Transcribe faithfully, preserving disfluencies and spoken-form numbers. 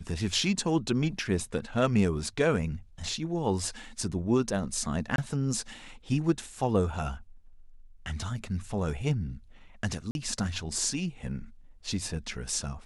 that if she told Demetrius that Hermia was going, as she was, to the wood outside Athens, he would follow her. And I can follow him, and at least I shall see him, she said to herself.